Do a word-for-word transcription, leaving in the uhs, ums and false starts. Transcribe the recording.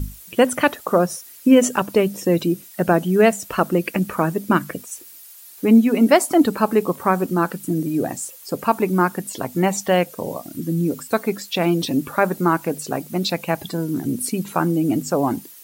Let's cut across. Here's update thirty about U S public and private markets. When you invest into public or private markets in the U S, so public markets like NASDAQ or the New York Stock Exchange and private markets like venture capital and seed funding and so on,